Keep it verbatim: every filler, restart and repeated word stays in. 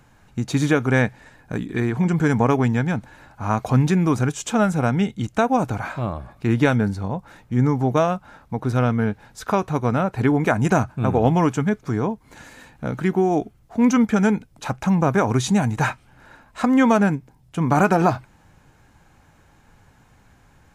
이 지지자 글에 홍준표 의원이 뭐라고 했냐면 아 권진도사를 추천한 사람이 있다고 하더라. 어. 얘기하면서 윤 후보가 뭐 그 사람을 스카우트하거나 데리고 온 게 아니다라고 음. 엄호를 좀 했고요. 그리고 홍준표는 잡탕밥의 어르신이 아니다. 합류만은 좀 말아달라.